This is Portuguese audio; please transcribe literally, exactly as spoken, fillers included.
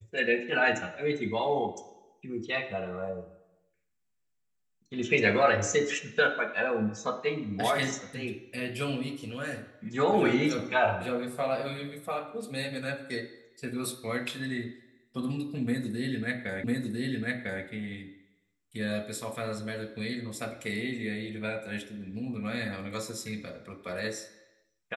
Sério, deve tirar, exatamente igual o filme que é, cara. É... que ele fez agora, recente, cara, só tem morte, só tem... É John Wick, não é? John Wick, eu, cara. Já ouvi falar, eu ouvi falar com os memes, né? Porque você viu os cortes, ele... todo mundo com medo dele, né, cara? Medo dele, né, cara? Que, que a pessoa faz as merdas com ele, não sabe que é ele, aí ele vai atrás de todo mundo, não é? É um negócio assim, pelo que parece.